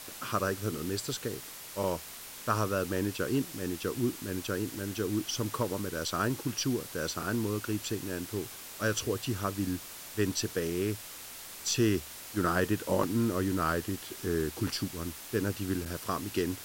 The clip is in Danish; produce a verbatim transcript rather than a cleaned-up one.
har der ikke været noget mesterskab, og der har været manager ind, manager ud, manager ind, manager ud, som kommer med deres egen kultur, deres egen måde at gribe tingene an på, og jeg tror, de har ville vende tilbage til United-ånden og United-kulturen. Den har de ville have frem igen,